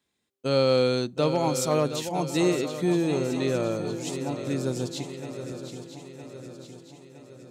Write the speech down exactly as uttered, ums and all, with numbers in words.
euh, d'avoir un salaire différent dès que les, euh, justement, que les Asiatiques.